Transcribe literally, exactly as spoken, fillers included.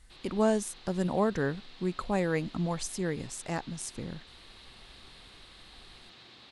It was of an order requiring a more serious atmosphere.